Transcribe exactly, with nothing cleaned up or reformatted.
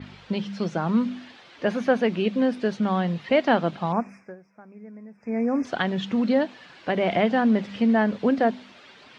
nicht zusammen. Das ist das Ergebnis des neuen Väterreports des Familienministeriums, eine Studie, bei der Eltern mit Kindern unter